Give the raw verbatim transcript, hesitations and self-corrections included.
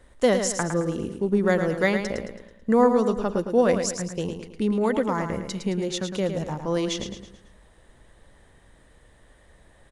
This, I believe, will be readily granted, nor will the public voice, I think, be more divided to whom they shall give that appellation.